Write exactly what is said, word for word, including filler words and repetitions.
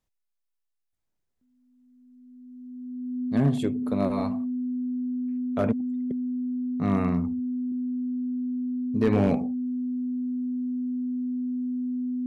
何しよっかな。あれ、うん。でも、